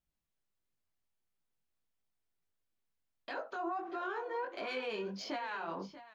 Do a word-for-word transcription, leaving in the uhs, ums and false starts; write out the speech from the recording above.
Eu tô roubando. Ei, tchau.